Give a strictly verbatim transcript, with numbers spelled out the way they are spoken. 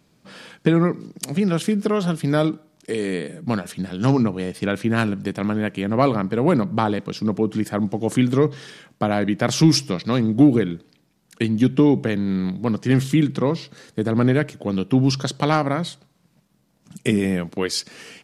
Pero, en fin, los filtros al final... Eh, bueno, al final, no, no voy a decir al final de tal manera que ya no valgan, pero bueno, vale, pues uno puede utilizar un poco filtros para evitar sustos, ¿no? En Google, en YouTube, en bueno, tienen filtros de tal manera que cuando tú buscas palabras, eh, pues